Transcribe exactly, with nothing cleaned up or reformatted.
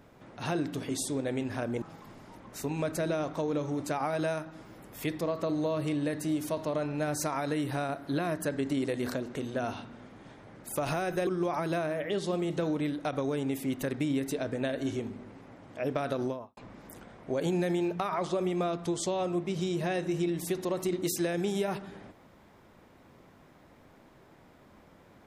هل تحسون منها من ثم تلا قوله تعالى فطرة الله التي فطر الناس عليها لا تبديل لخلق الله. فهذا يدل على عظم دور الأبوين في تربية أبنائهم. عباد الله، وإن من أعظم ما تصان به هذه الفطرة الإسلامية